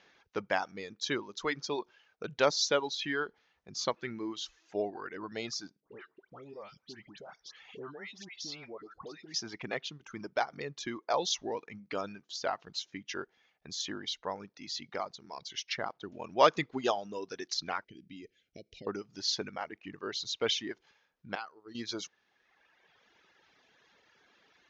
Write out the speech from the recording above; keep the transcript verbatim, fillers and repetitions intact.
the Batman two. Let's wait until the dust settles here and something moves forward. It remains to, it remains to be seen whether Clayface is a connection between the Batman two Elseworld and Gunn Safran's feature and series sprawling D C Gods and Monsters Chapter one. Well, I think we all know that it's not going to be a part of the cinematic universe, especially if Matt Reeves is